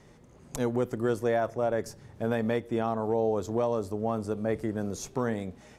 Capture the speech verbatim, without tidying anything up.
with the Grizzly Athletics, and they make the honor roll, as well as the ones that make it in the spring.